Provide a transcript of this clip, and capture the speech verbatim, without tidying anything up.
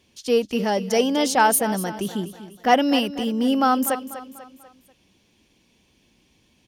ಚೇತಿಹ ಜೈನಶಾಸನಮತಿಃ ಕರ್ಮೇತಿ ಮೀಮಾಂಸಕಃ